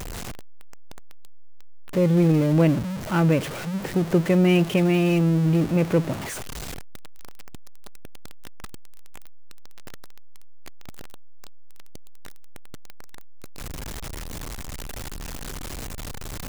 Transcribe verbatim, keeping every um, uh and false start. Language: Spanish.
Terrible. Bueno, a ver, ¿tú, tú qué, me, qué me, me propones?